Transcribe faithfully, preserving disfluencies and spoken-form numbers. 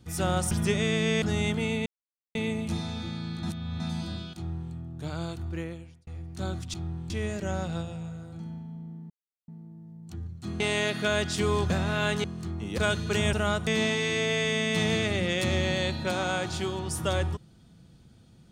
со стенами, как прежде, как вчера. Не хочу, я не, как прежде, хочу стать